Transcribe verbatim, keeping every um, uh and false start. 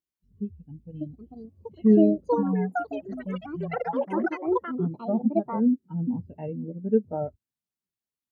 because I'm putting two small um, salt and pepper. I'm also adding a little bit of gar